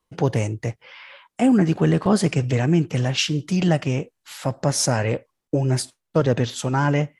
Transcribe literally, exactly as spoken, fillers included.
potente. È una di quelle cose che veramente è la scintilla che fa passare una storia personale